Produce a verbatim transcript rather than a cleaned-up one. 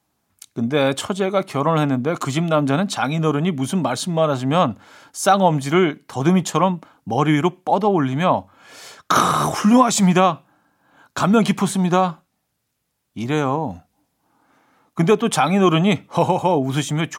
근데 처제가 결혼을 했는데 그 집 남자는 장인어른이 무슨 말씀만 하시면 쌍엄지를 더듬이처럼 머리 위로 뻗어 올리며 크, 훌륭하십니다. 감명 깊었습니다. 이래요. 근데 또 장인어른이 허허허 웃으시며